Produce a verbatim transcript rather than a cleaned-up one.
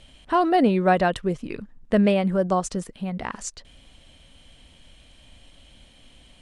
How many ride out with you? The man who had lost his hand asked.